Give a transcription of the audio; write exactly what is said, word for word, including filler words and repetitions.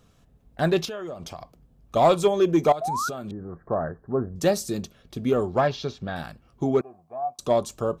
And the cherry on top, God's only begotten Son, Jesus Christ, was destined to be a righteous man who would advance God's purpose